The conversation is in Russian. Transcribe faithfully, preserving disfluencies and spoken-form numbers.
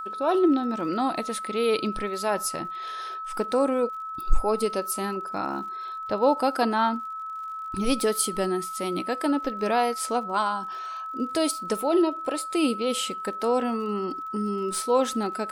интеллектуальным номером, но это скорее импровизация, в которую входит оценка того, как она ведет себя на сцене, как она подбирает слова. Ну, то есть довольно простые вещи, к которым м, сложно как